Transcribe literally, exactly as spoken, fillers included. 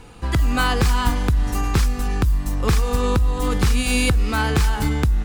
My life, oh dear, my life.